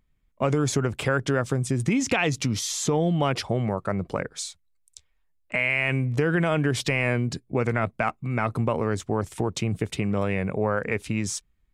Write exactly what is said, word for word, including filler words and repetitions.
other sort of character references. These guys do so much homework on the players. And they're going to understand whether or not ba- Malcolm Butler is worth fourteen, fifteen million, or if he's